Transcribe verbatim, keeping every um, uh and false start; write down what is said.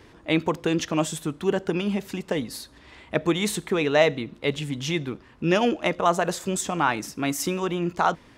é importante que a nossa estrutura também reflita isso. É por isso que o A-Lab é dividido não é pelas áreas funcionais, mas sim orientado